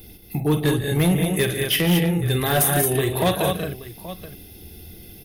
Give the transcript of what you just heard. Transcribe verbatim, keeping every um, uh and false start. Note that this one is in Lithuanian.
būtent Ming ir Čing dinastijų laikotarpiu